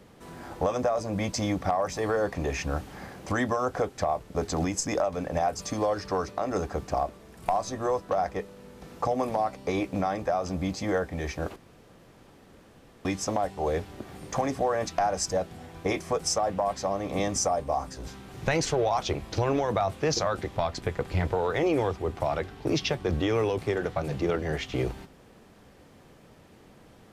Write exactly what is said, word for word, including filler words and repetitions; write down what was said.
eleven thousand B T U power saver air conditioner, three burner cooktop that deletes the oven and adds two large drawers under the cooktop, Aussie Growth bracket, Coleman Mach eight nine thousand B T U air conditioner, deletes the microwave, twenty-four inch add-a-step, eight foot side box awning and side boxes. Thanks for watching. To learn more about this Arctic Fox pickup camper or any Northwood product, please check the dealer locator to find the dealer nearest you.